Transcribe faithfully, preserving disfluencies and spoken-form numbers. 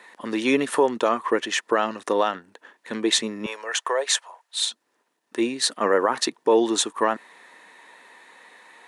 On the uniform dark reddish brown of the land can be seen numerous grey spots. These are erratic boulders of granite.